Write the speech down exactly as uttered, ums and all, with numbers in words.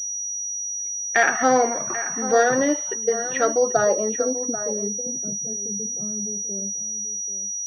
At home, Vernus is troubled by intense consideration of such a dishonourable course.